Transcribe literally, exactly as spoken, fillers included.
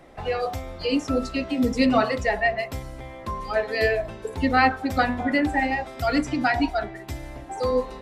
यही सोच के कि मुझे नॉलेज ज़्यादा है और उसके बाद फिर कॉन्फिडेंस आया, नॉलेज के बाद ही कॉन्फिडेंस। तो